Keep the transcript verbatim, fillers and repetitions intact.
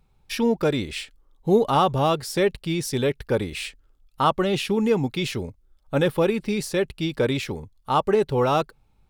શું કરીશ, હું આ ભાગ સેટ કી સિલેક્ટ કરીશ, આપણે શૂન્ય મૂકીશું અને ફરીથી સેટ કી કરીશું આપણે થોડાક